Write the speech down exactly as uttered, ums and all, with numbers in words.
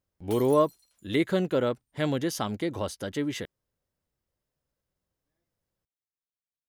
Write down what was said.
बरोवप, लेखन करप हे म्हजे सामके घोस्ताचे विशय.